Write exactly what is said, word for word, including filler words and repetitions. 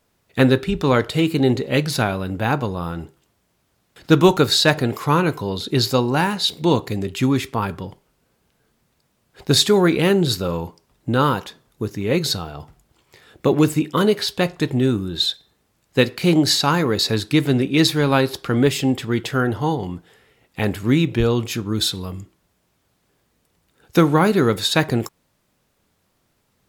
and the people are taken into exile in Babylon. The book of Second Chronicles is the last book in the Jewish Bible. The story ends, though, not with the exile, but with the unexpected news that King Cyrus has given the Israelites permission to return home and rebuild Jerusalem. The writer of Second